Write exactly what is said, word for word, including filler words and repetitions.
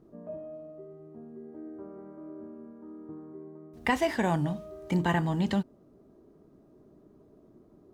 Κάθε χρόνο, την παραμονή των